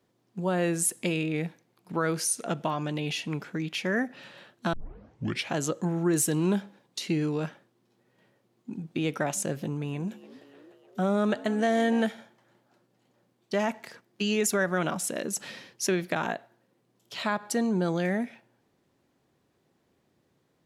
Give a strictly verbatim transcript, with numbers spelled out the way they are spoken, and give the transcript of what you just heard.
was a gross abomination creature, um, which has risen to be aggressive and mean. Um, and then deck B is where everyone else is. So we've got Captain Miller,